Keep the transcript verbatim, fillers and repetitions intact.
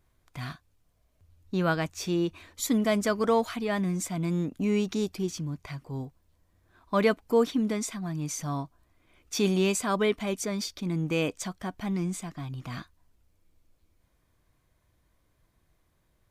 없다. 이와 같이 순간적으로 화려한 은사는 유익이 되지 못하고 어렵고 힘든 상황에서 진리의 사업을 발전시키는 데 적합한 은사가 아니다.